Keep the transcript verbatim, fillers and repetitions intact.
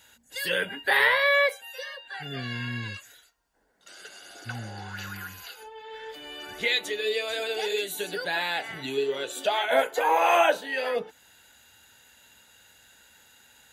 Super fast! Hmm. Can't you do it super fast? Do it right. Start toss you.